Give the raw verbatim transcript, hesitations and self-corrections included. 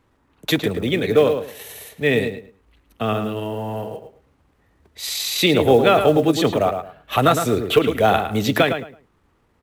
チュッてのもできるんだけど、ね、あの C の方がホームポジションから離す距離が短い